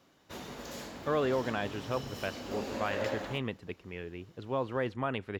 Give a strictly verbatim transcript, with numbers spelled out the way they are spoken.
Early organizers hoped the festival would provide entertainment to the community, as well as raise money for the